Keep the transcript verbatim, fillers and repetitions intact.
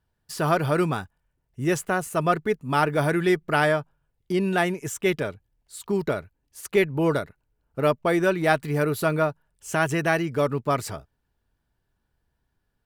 सहरहरूमा, यस्ता समर्पित मार्गहरूले प्रायः इनलाइन स्केटर, स्कुटर, स्केटबोर्डर र पैदल यात्रीहरूसँग साझेदारी गर्नुपर्छ।